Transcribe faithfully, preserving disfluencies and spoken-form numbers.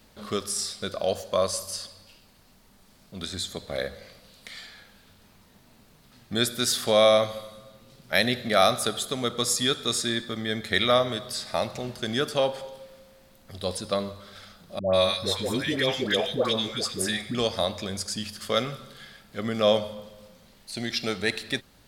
kurz nicht aufpasst und es ist vorbei. Mir ist es vor einigen Jahren selbst einmal passiert, dass ich bei mir im Keller mit Hanteln trainiert habe und da hat sich dann äh, so ein Riegel umgelockert und mir sind zehn Kilo Hantel ins Gesicht gefallen. Ich habe mich noch ziemlich schnell weggedreht